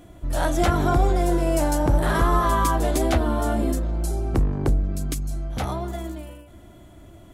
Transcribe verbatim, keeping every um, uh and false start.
'Cause you're holding me up. I really want you.